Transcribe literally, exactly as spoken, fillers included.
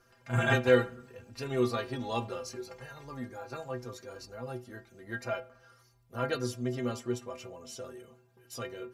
And there, Jimmy was like, he loved us. He was like, man, I love you guys. I don't like those guys, and I like your your type. Now I got this Mickey Mouse wristwatch I want to sell you. It's like a